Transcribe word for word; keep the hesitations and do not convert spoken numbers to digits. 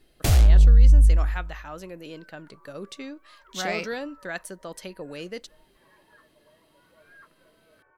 for financial reasons. They don't have the housing or the income to go to. Children, right. threats that they'll take away the